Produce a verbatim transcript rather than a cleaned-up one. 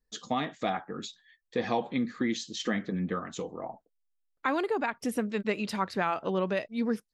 client factors to help increase the strength and endurance overall. I want to go back to something that you talked about a little bit. You were